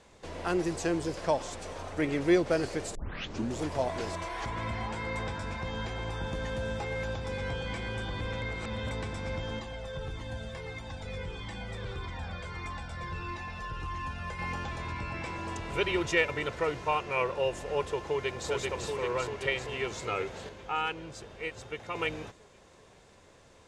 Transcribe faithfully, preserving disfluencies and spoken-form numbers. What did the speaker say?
And in terms of cost, bringing real benefits to customers and partners. Videojet have been a proud partner of auto coding systems for around ten years now, and it's becoming